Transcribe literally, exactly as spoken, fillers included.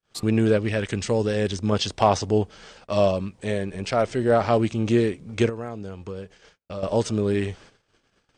We knew that we had to control the edge as much as possible um, and, and try to figure out how we can get, get around them. But uh, ultimately,